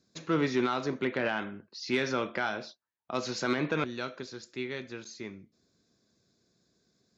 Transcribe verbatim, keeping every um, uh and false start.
Els provisionals implicaran, si és el cas, el cessament en el lloc que s'estiga exercint.